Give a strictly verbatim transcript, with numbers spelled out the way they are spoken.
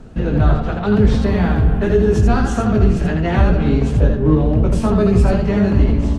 enough to understand that it is not somebody's anatomies that rule, but somebody's identities.